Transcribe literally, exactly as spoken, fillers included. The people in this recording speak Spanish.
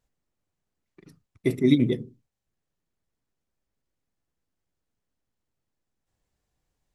que esté limpia.